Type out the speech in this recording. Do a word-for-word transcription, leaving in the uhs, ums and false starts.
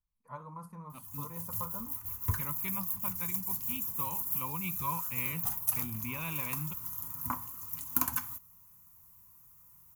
¿Algo más que nos no, podría estar faltando? Creo que nos faltaría un poquito. Lo único es que el día del evento